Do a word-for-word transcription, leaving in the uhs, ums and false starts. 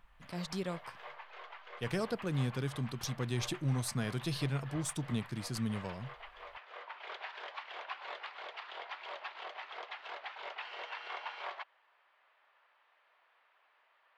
každý rok. Jaké oteplení je tedy v tomto případě ještě únosné? Je to těch jeden a půl stupně, který jsi zmiňovala?